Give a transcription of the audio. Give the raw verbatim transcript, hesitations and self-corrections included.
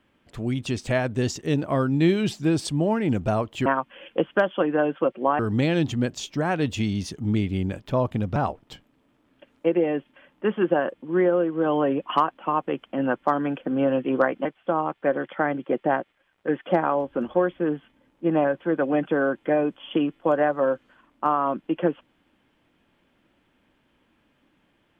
We just had this in our news this morning about your now, especially those with life management strategies meeting talking about. It is. This is a really, really hot topic in the farming community right now. Stock that are trying to get that those cows and horses, you know, through the winter, goats, sheep, whatever, um, because